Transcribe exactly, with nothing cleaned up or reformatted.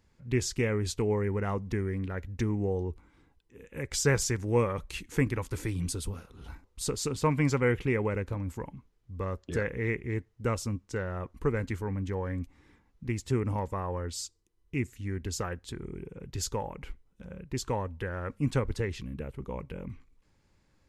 this scary story without doing like dual excessive work thinking of the themes as well. So, so some things are very clear where they're coming from, but yeah. uh, it, it doesn't uh, prevent you from enjoying these two and a half hours if you decide to uh, discard uh, discard uh, interpretation in that regard. Um,